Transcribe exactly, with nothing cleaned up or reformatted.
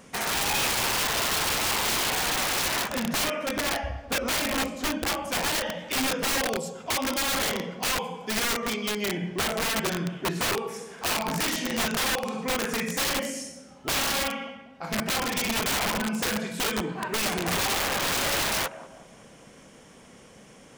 And don't forget that Labour was two points ahead in the polls on the morning of the European Union referendum results. Our position in the polls has plummeted since. Why? I can probably give you about one hundred seventy-two reasons why.